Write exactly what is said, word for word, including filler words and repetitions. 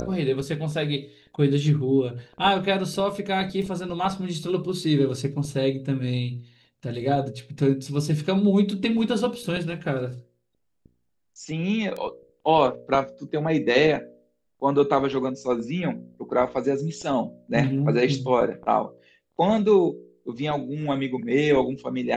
corrida. Aí você consegue corridas de rua. Ah, eu quero só ficar aqui fazendo o máximo de estrela possível. Você consegue também, tá ligado? Tipo, então, se você fica muito, tem muitas opções, né, cara? Sim, ó, ó, pra tu ter uma ideia, quando eu tava jogando sozinho, eu procurava fazer as missões, né? Uhum, Fazer a uhum. história e tal. Quando eu vinha algum amigo meu, algum familiar